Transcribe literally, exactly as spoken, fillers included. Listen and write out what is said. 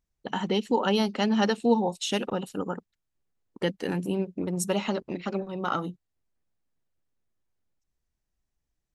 لأهدافه أيا كان هدفه هو في الشرق ولا في الغرب. بجد أنا دي بالنسبة لي حاجة من حاجة مهمة قوي.